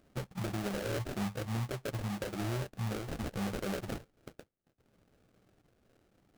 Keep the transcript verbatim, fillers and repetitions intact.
deliberada experimentalmente para aumentar vida en la evolución de la galaxia.